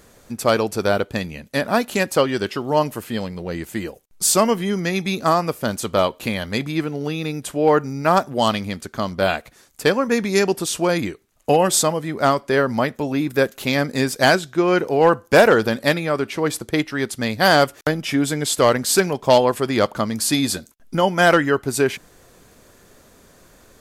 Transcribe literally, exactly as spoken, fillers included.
entitled to that opinion, and I can't tell you that you're wrong for feeling the way you feel. Some of you may be on the fence about Cam, maybe even leaning toward not wanting him to come back. Taylor may be able to sway you. Or some of you out there might believe that Cam is as good or better than any other choice the Patriots may have when choosing a starting signal caller for the upcoming season. No matter your position,